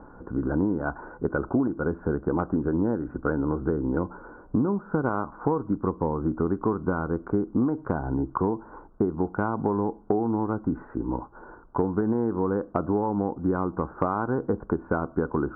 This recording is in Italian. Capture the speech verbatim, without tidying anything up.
villania, e talcuni per essere chiamati ingegneri si prendono sdegno, non sarà fuor di proposito ricordare che meccanico è vocabolo onoratissimo, convenevole ad uomo di alto affare et che sappia con le